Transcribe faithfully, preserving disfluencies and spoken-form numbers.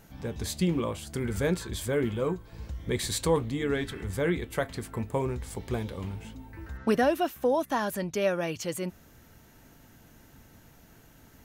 that the steam loss through the vents is very low makes the stork deaerator a very attractive component for plant owners. With over four thousand deaerators in